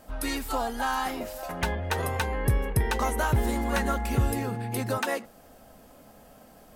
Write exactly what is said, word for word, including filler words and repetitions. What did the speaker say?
Be for life. Cause that thing when I kill you, it gon' make